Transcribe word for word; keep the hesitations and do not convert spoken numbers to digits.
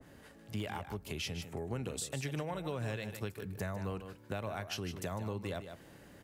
the application for Windows. And you're going to want to go ahead and click download. That'll actually download the app